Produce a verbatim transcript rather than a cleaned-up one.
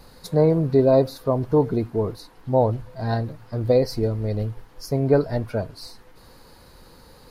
Its name derives from two Greek words, "mon" and "emvasia", meaning "single entrance".